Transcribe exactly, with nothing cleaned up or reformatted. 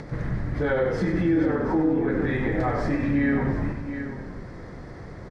The C P Us are cooled with the uh, C P U